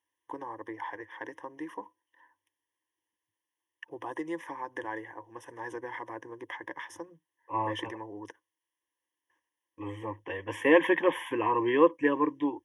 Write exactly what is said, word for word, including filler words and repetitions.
تكون عربية حالتها نضيفة، وبعدين ينفع أعدل عليها، أو مثلا عايز أبيعها بعد ما أجيب حاجة أحسن. اه ماشي، دي طبعا موجودة. بالظبط. أيوة. بس هي الفكرة في العربيات ليها برضو